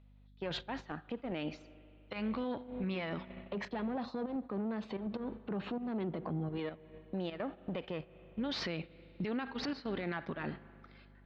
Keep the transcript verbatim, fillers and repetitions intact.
¿Qué os pasa? ¿Qué tenéis? Tengo miedo, exclamó la joven con un acento profundamente conmovido. ¿Miedo? ¿De qué? No sé, de una cosa sobrenatural.